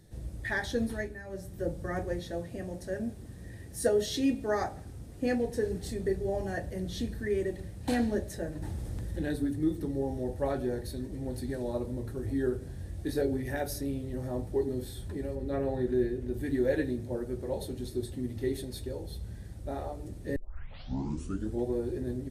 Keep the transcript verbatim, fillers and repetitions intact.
passions right now is the Broadway show Hamilton. So she brought Hamilton to Big Walnut, and she created Hamletton. And as we've moved to more and more projects, and, and once again, a lot of them occur here, is that we have seen, you know, how important those, you know, not only the, the video editing part of it, but also just those communication skills. Um, and, all the, and then